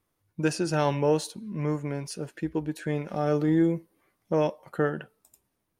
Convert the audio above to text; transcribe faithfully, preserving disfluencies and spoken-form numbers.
This is how most movements of people between ayllu occurred.